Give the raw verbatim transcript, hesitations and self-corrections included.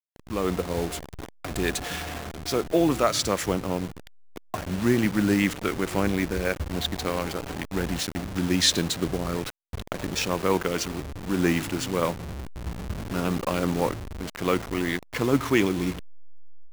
lo and behold, I did. So all of that stuff went on. I'm really relieved that we're finally there, and this guitar is actually ready to be released into the wild. I think the Charvel guys are relieved as well. Um, I am what is colloquially, colloquially